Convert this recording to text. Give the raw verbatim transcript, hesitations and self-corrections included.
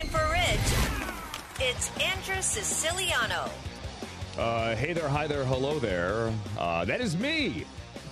For Ridge, it's Andrew Siciliano. Uh, hey there, hi there, hello there. Uh, that is me.